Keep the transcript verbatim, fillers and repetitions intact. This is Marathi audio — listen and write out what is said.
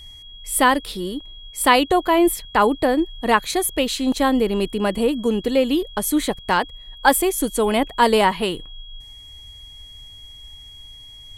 सारखी साइटोकाइन्स टॉउटन राक्षस पेशींच्या निर्मितीमध्ये गुंतलेली असू शकतात असे सुचवण्यात आले आहे.